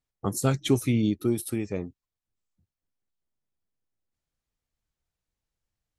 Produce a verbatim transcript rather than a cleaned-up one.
انصحك تشوفي توي ستوري تاني.